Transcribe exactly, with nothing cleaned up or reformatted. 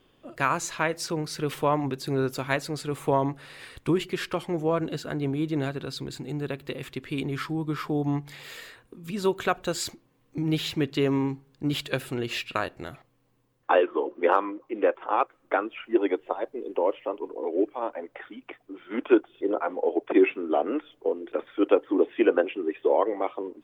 Gasheizungsreform bzw. zur Heizungsreform durchgestochen worden ist an die Medien. Er hatte das so ein bisschen indirekt der F D P in die Schuhe geschoben. Wieso klappt das nicht mit dem nicht öffentlich Streiten? Also, wir haben in der Tat ganz schwierige Zeiten in Deutschland und Europa. Ein Krieg wütet in einem europäischen Land und das führt dazu, dass viele Menschen sich Sorgen machen,